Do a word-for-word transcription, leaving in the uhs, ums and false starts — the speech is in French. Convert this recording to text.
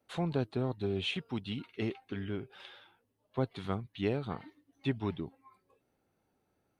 Fondateur de Chipoudy, et le poitevin Pierre Thibaudeau.